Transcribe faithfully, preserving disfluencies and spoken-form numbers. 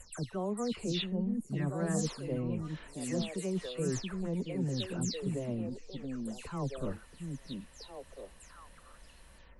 A dull rotation never ends today. Yesterday's space twin image of today. Cowper.